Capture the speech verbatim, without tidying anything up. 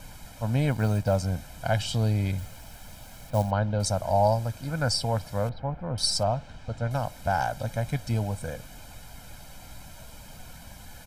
For me, it really doesn't. Actually, don't mind those at all. Like, even a sore throat. Sore throats suck, but they're not bad. Like, I could deal with it.